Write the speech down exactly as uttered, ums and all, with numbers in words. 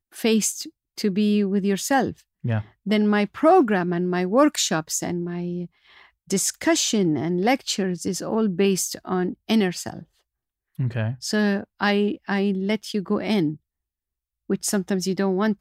faced to be with yourself. Yeah. Then my program and my workshops and my discussion and lectures is all based on inner self. Okay. So I I let you go in, which sometimes you don't want